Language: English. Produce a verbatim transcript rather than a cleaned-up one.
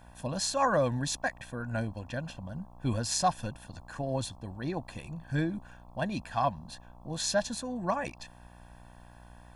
full of sorrow and respect for a noble gentleman who has suffered for the cause of the real king, who, when he comes, will set us all right.